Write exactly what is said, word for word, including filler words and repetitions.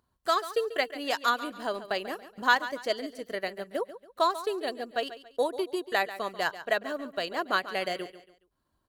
Casting ప్రక్రియ ఆవిర్భావం పైన భారత చలనచిత్ర రంగంలో కాస్టింగ్ రంగంపై ఓటీటీ ప్లాట్ఫాంల ప్రభావం పైన మాట్లాడారు.